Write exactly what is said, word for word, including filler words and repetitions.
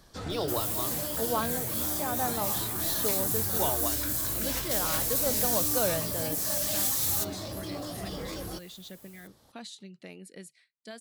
你有玩吗？我玩了一下，但老实说，就是不好玩。不是啦，就是跟我个人的。Relationship and you're questioning things is does